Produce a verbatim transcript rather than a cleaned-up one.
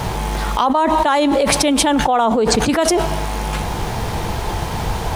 আবার time extension করা হয়েছে, ঠিক আছে।